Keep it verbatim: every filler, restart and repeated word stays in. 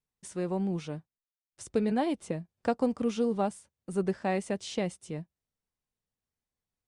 своего мужа. Вспоминаете, как он кружил вас, задыхаясь от счастья?